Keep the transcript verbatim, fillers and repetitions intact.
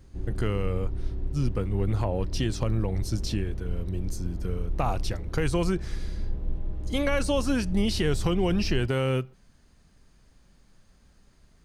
那个日本文豪芥川龙之介的名字的大奖，可以说是，应该说是你写纯文学的